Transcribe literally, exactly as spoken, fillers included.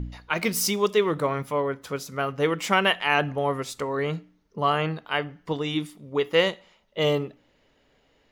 I could see what they were going for with Twisted Metal. They were trying to add more of a storyline, I believe, with it. And